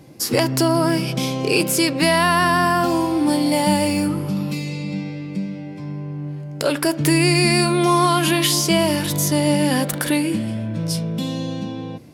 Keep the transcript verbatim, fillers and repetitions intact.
Святой, и тебя умоляю, только ты можешь сердце открыть.